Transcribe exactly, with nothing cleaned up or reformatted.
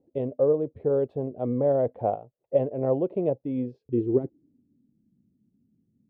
in early Puritan America and, and are looking at these, these records